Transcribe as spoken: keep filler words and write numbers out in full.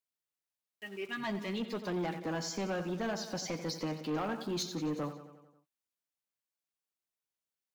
També va mantenir tot al llarg de la seva vida les facetes d'arqueòleg i historiador.